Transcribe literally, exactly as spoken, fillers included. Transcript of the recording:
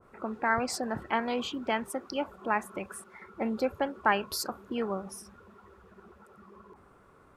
Comparison of energy density of plastics and different types of fuels.